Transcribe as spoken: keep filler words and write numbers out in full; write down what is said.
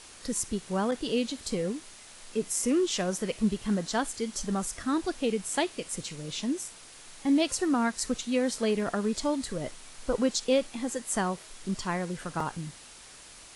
to speak well at the age of two. It soon shows that it can become adjusted to the most complicated psychic situations, and makes remarks which years later are retold to it, but which it has itself entirely forgotten.